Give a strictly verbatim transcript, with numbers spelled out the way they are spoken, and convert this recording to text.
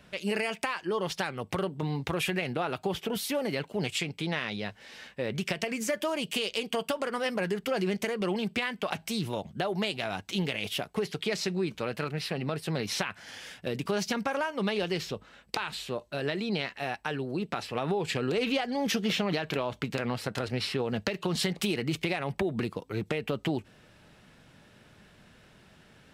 In realtà loro stanno pro procedendo alla costruzione di alcune centinaia eh, di catalizzatori che entro ottobre-novembre addirittura diventerebbero un impianto attivo da un megawatt in Grecia. Questo chi ha seguito le trasmissioni di Maurizio Melli sa eh, di cosa stiamo parlando, ma io adesso passo eh, la linea eh, a lui, passo la voce a lui e vi annuncio chi sono gli altri ospiti della nostra trasmissione per consentire di spiegare a un pubblico, ripeto a tutti,